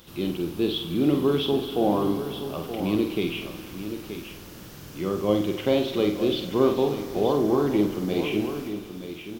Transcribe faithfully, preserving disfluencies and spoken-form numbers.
into this universal form of communication. You're going to translate this verbal or word information